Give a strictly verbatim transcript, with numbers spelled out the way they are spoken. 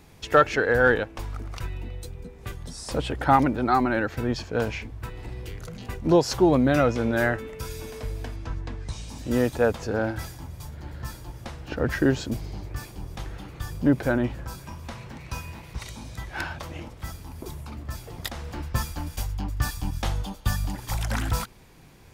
Structure area. Such a common denominator for these fish. A little school of minnows in there. He ate that uh, chartreuse and new penny. God, neat.